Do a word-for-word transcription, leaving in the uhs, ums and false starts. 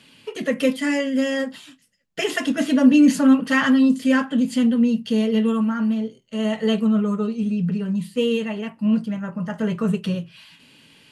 Anche perché c'è il- pensa che questi bambini sono- cioè, hanno iniziato dicendomi che le loro mamme eh, leggono loro i libri ogni sera, i racconti, mi hanno raccontato le cose che